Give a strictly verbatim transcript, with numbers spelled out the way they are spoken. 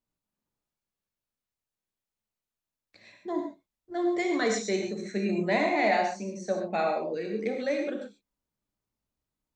Não não tem mais feito frio, né, assim, em São Paulo. Eu eu lembro que